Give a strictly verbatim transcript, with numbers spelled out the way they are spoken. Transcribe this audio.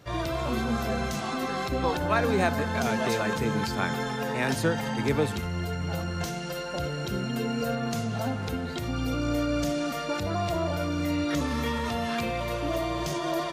Well, why do we have uh, daylight savings time? Answer, to give us...